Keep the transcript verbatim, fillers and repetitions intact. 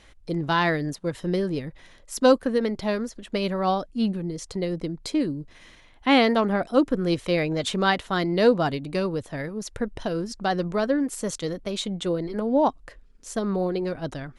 Environs were familiar, spoke of them in terms which made her all eagerness to know them too, and on her openly fearing that she might find nobody to go with her, it was proposed by the brother and sister that they should join in a walk, some morning or other.